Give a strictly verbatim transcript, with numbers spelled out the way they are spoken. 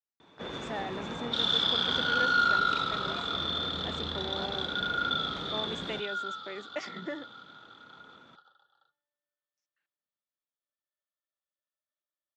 O sea, los hacen tantos porque siempre les gustan esos temas así como, como misteriosos, pues.